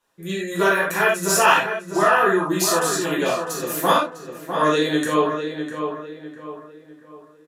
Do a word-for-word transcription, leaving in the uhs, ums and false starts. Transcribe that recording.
You, you got to have to decide, where are your resources going to go? To the front? Or are they going to go?